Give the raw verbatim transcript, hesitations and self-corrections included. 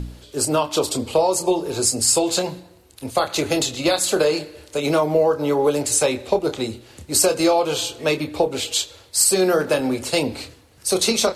is not just implausible, it is insulting. In fact, you hinted yesterday that you know more than you were willing to say publicly. You said the audit may be published sooner than we think. So Taoiseach,